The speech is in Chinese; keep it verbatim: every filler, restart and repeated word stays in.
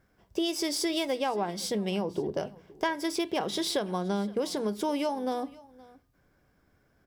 第一次试验的药丸是没有毒的，但这些表示什么呢？有什么作用呢？